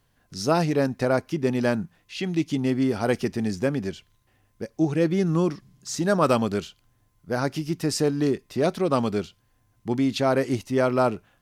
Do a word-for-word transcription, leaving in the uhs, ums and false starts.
zahiren terakki denilen şimdiki nevi hareketinizde midir? Ve uhrevi nur sinemada mıdır? Ve hakiki teselli tiyatroda mıdır? Bu biçare ihtiyarlar